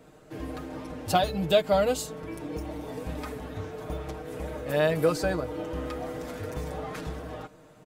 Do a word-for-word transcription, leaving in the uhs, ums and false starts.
Tighten the deck harness. And go sailing.